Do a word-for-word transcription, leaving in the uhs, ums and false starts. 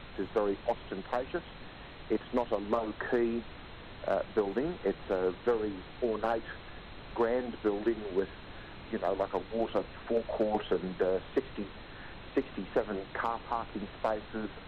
is very ostentatious. It's not a low-key uh, building. It's a very ornate, grand building with, you know, like a water forecourt and uh, sixty, sixty-seven car parking spaces,